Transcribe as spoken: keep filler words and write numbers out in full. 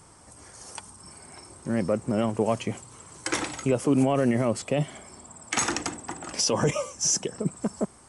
All right, bud. I don't have to watch you. You got food and water in your house, okay? Sorry, scared him.